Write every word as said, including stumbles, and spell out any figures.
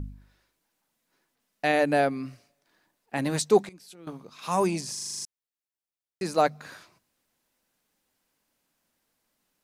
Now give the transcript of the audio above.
And um, and he was talking through how he's, he's like,